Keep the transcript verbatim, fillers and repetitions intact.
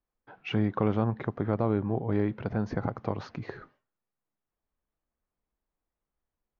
że jej koleżanki opowiadały mu o jej pretensjach aktorskich.